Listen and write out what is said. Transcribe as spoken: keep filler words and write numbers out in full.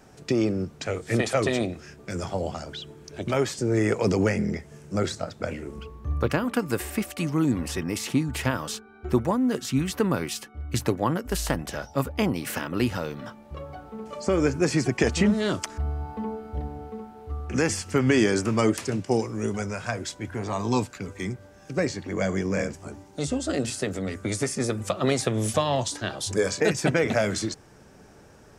fifteen to in total in the whole house. Okay. Most of the other wing, most of that's bedrooms. But out of the fifty rooms in this huge house, the one that's used the most is the one at the centre of any family home. So this, this is the kitchen. Yeah. This, for me, is the most important room in the house because I love cooking. It's basically where we live. It's also interesting for me because this is a, I mean, it's a vast house. Yes, it's a big house. It's